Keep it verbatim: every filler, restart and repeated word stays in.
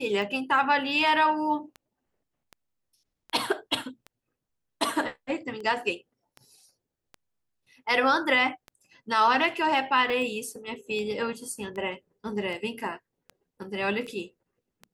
filha. Quem tava ali era o... Eita, me engasguei. Era o André. Na hora que eu reparei isso, minha filha, eu disse assim, André, André, vem cá. André, olha aqui.